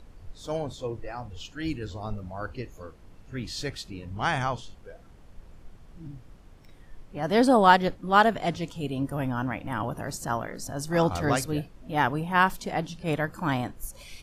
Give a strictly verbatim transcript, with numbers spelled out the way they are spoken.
so-and-so down the street is on the market for three sixty and my house is better. Yeah, there's a lot of, lot of educating going on right now with our sellers. As realtors, uh, like we that. yeah, we have to educate our clients.